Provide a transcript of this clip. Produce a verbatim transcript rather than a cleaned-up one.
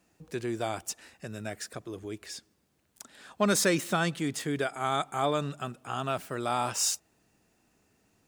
to do that in the next couple of weeks. I want to say thank you too to Alan and Anna for last